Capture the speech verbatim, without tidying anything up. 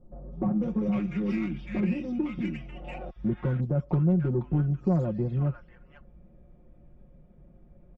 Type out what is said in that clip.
Le candidat commun de l'opposition à la dernière